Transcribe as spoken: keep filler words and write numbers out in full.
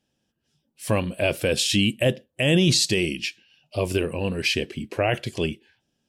from F S G at any stage of their ownership. He practically